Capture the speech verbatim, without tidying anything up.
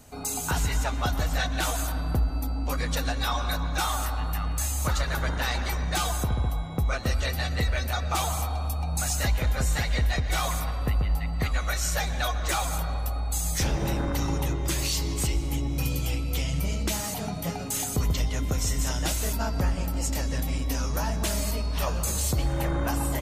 I see some others that know. Put each other on the throne. Watching everything you know. Religion and even the boat. Mistaken for saying to go. Ignorance ain't no joke. Drumming through the brushes, hitting me again and I don't know. Which of the voices all up in my brain is telling me the right way to go. You sneak and bust